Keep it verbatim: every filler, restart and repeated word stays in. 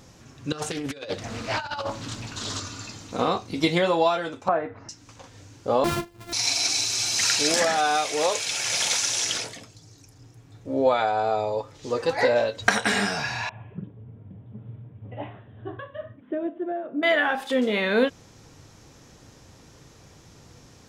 Nothing good. Here we go. Oh, you can hear the water in the pipe. Oh. Wow. Whoa. Wow. Look at that. So it's about mid-afternoon.